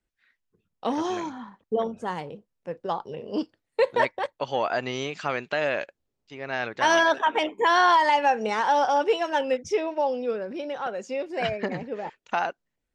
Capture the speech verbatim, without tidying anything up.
โอ้แป๊บหนึ่งโล่งใจไปเปลาะหนึ่ง เล็กโอ้โหอันนี้คาร์เพนเตอร์พี่ก็น่ารู้เออจักนะคาเพนเตอร์อะไรแบบเนี้ยเออเออพี่กำลังนึกชื่อวงอยู่แต่พี่นึกออกแต่ชื่อเพลงไงคือแบบ ถ้า